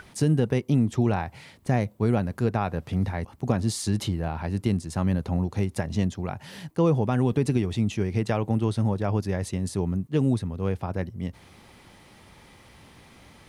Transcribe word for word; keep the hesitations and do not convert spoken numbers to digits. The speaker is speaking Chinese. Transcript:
真的被印出来，在微软的各大的平台，不管是实体的、啊、还是电子上面的通路可以展现出来。各位伙伴如果对这个有兴趣，也可以加入工作生活家或者 I C N 四，我们任务什么都会发在里面。